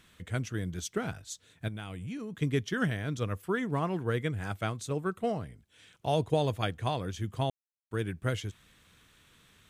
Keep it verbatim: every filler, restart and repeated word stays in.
A country in distress, and now you can get your hands on a free Ronald Reagan half-ounce silver coin. All qualified callers who call rated precious